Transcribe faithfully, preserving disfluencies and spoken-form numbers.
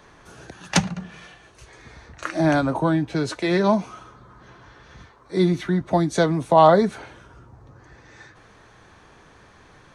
And according to the scale, eighty-three point seven five.